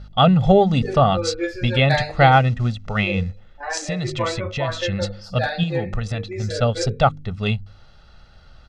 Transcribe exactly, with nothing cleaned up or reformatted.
Unholy thoughts began to crowd into his brain. Sinister suggestions of evil presented themselves seductively.